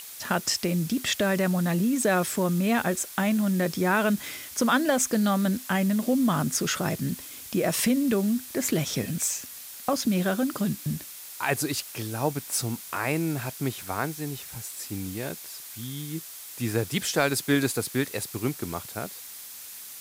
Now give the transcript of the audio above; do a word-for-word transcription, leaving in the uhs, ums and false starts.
hat den Diebstahl der Mona Lisa vor mehr als hundert Jahren zum Anlass genommen, einen Roman zu schreiben. Die Erfindung des Lächelns. Aus mehreren Gründen. Also ich glaube, zum einen hat mich wahnsinnig fasziniert, wie dieser Diebstahl des Bildes das Bild erst berühmt gemacht hat.